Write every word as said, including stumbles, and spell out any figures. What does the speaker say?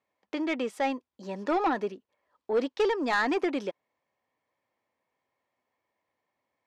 ത്തിന്റെ ഡിസൈൻ എന്തോ മാതിരി. ഒരിക്കലും ഞാനിതിടില്ല.